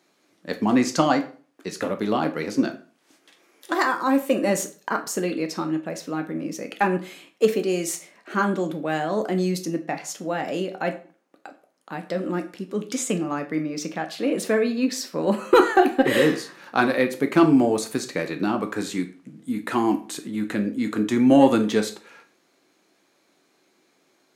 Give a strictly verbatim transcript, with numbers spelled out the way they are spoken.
If money's tight, it's got to be library, isn't it? I think there's absolutely a time and a place for library music. And if it is handled well and used in the best way, I I don't like people dissing library music, actually. It's very useful. It is. And it's become more sophisticated now because you you can't you can you can do more than just